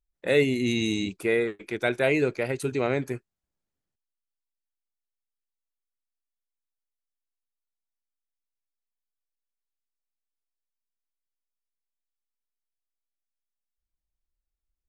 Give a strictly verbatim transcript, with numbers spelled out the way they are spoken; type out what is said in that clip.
Hey, ¿y qué, qué tal te ha ido? ¿Qué has hecho últimamente?